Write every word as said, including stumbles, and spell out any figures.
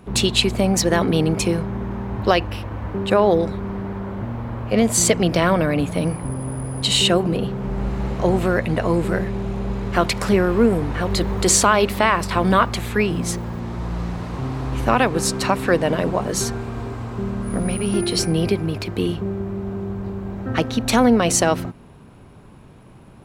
teach you things without meaning to. Like Joel. He didn't sit me down or anything. Just showed me, over and over, how to clear a room, how to decide fast, how not to freeze. He thought I was tougher than I was. Or maybe he just needed me to be. I keep telling myself,